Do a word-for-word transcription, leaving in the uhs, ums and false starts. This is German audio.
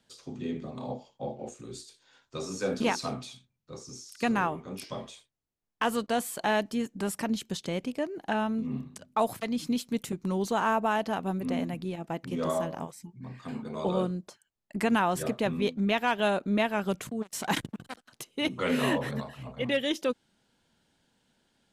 das Problem dann auch, auch auflöst. Das ist sehr Ja, interessant. Das ist äh, genau. ganz spannend. Also das, äh, die, das kann ich bestätigen. Ähm, Hm. auch wenn ich nicht mit Hypnose arbeite, aber mit der Hm. Energiearbeit geht das halt Ja, auch so. man kann genau da, Und genau, es ja, gibt ja we- hm. mehrere, mehrere Tools, einfach, die genau, genau, genau, in die genau. Richtung